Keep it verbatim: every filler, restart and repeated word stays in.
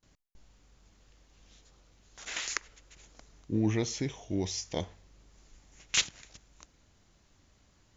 ужасы хоста